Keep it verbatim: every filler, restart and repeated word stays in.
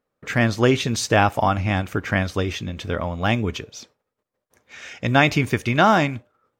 translation staff on hand for translation into their own languages. In nineteen fifty-nine,